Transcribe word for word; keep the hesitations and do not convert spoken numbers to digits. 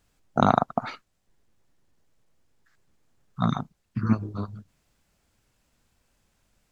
हाँ हाँ। हम्म,